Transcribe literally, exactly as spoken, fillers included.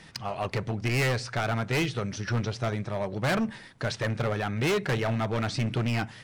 El, el que puc dir és que ara mateix doncs, Junts està dintre del govern, que estem treballant bé, que hi ha una bona sintonia